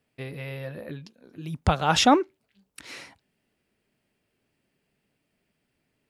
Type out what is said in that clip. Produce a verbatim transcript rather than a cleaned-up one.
להיפרע שם.